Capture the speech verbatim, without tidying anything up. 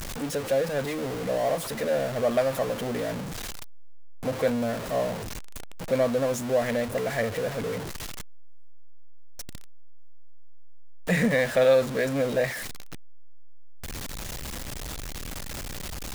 البيتزا بتاعتها دي، ولو عرفت كده هبلغك على طول يعني. ممكن اه ممكن نقعد لنا اسبوع هناك ولا حاجة كده حلوين. خلاص بإذن الله.